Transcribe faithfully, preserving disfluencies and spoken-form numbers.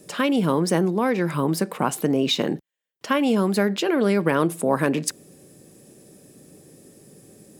tiny homes and larger homes across the nation. Tiny homes are generally around four hundred square feet.